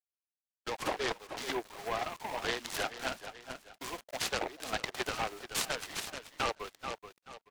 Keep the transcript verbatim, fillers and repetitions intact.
L'orfèvre Guillaume Loire en réalisa un, toujours conservé dans la cathédrale de Saint-Just, Narbonne.